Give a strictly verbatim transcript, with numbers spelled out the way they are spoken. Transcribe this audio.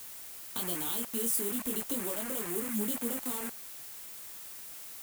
அந்த நாய்க்கு சொறி பிடித்து உடம்புல ஒரு முடி கூட காணும்.